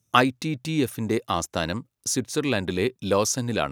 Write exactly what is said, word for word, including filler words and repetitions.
I T T എഫിന്റെ ആസ്ഥാനം സ്വിറ്റ്സർലൻഡിലെ ലോസന്നിലാണ്.